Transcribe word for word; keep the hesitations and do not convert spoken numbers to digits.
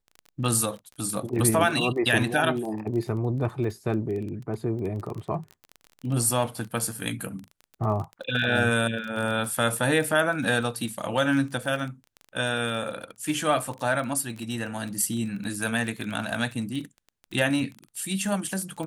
بالظبط بالظبط، بس طبعا اللي هو ايه يعني بيسموه تعرف. ال- بيسموه الدخل السلبي، الباسيف انكم، صح؟ بالظبط الباسيف انكم. اه، تمام. آه، ف- فهي فعلا آه، لطيفة. أولا أنت فعلا آه، في شقق في القاهرة، مصر الجديدة، المهندسين، الزمالك، الم- الأماكن دي. يعني في شقق مش لازم تكون